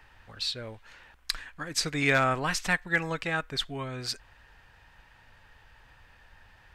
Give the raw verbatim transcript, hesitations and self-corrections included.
Or so. All right, so the uh, last attack we're going to look at, this was